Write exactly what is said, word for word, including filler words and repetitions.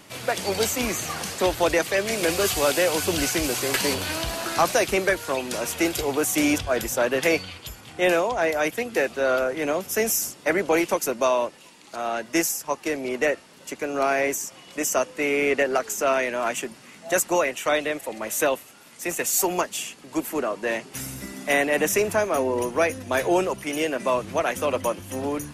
Back overseas, so for their family members who are there also missing the same thing. After I came back from a stint overseas, I decided, hey, you know, I, I think that, uh, you know, since everybody talks about uh, this Hokkien mee, that chicken rice, this satay, that laksa, you know, I should just go and try them for myself, since there's so much good food out there. And at the same time, I will write my own opinion about what I thought about the food.